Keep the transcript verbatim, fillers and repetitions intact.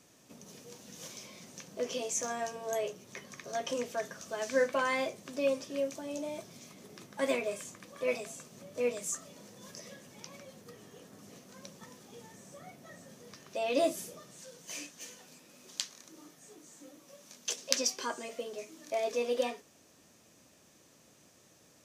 Okay, so I'm like looking for Cleverbot Dainty and playing it. Oh, there it is. There it is. There it is. There it is. I just popped my finger. And I did it again.